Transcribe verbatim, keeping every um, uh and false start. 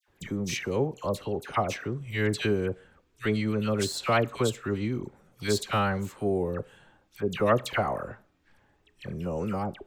Doom Show, Uphold Katru, here to bring you another side quest review, this time for the Dark Tower. And no, not